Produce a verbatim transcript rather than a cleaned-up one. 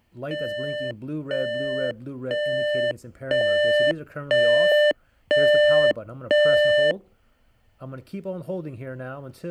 light that's blinking blue, red, blue, red, blue, red, indicating it's in pairing mode. Okay, so these are currently off. Here's the power button. I'm going to press and hold. I'm going to keep on holding here now until